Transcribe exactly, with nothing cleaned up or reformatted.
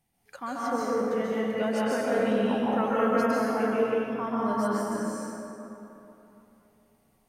Council rejected gas cutting programs targeting homelessness.